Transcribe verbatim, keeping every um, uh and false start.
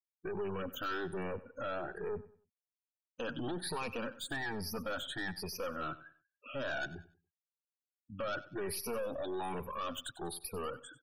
that we went through that uh, it, it looks like it stands the best chance it's ever had, but there's still a lot of obstacles to it.